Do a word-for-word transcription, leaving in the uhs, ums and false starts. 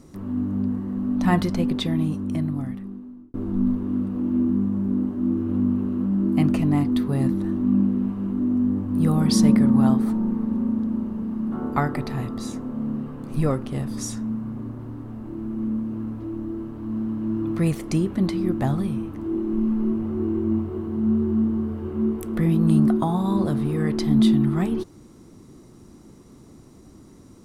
Time to take a journey inward and connect with your sacred wealth, archetypes, your gifts. Breathe deep into your belly, bringing all of your attention right here.